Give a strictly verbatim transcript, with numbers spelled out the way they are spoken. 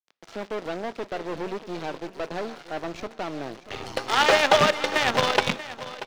को रंगों के पर्व होली की हार्दिक बधाई एवं शुभकामनाएं।